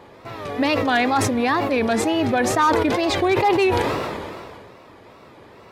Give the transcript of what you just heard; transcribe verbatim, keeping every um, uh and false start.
महकमा मौसमियात ने मज़ीद बरसात की पेशगोई कर दी।